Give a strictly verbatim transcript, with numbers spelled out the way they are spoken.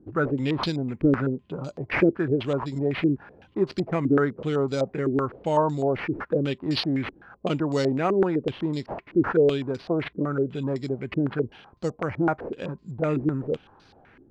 resignation, and the president uh, accepted his resignation, it's become very clear that there were far more systemic issues underway, not only at the Phoenix facility that first garnered the negative attention, but perhaps at dozens of